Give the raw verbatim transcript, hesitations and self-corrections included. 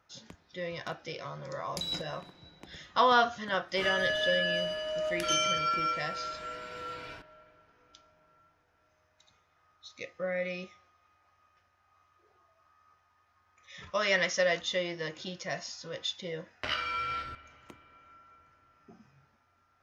doing an update on the Raw, so I'll have an update on it showing you the free D twenty-two test. Let's get ready. Oh yeah, and I said I'd show you the key test switch too.